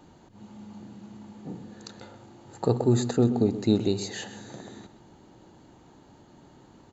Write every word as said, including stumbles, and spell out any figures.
в какую стройку ты лезешь